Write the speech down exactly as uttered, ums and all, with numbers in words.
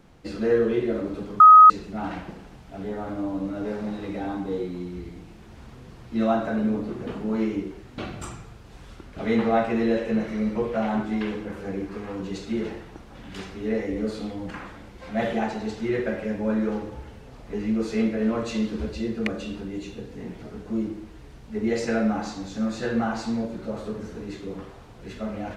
Sulle aerolini hanno avuto per settimane, avevano, non avevano nelle gambe i, i novanta minuti, per cui avendo anche delle alternative importanti ho preferito gestire. gestire io sono, a me piace gestire perché voglio, esigo sempre non al cento per cento ma al centodieci per cento, per cui devi essere al massimo, se non sei al massimo piuttosto preferisco risparmiare.